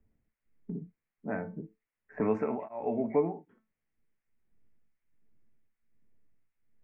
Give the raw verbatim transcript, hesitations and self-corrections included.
É, se você, o, o, quando